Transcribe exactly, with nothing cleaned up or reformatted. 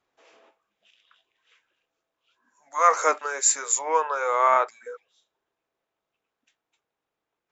бархатные сезоны адлер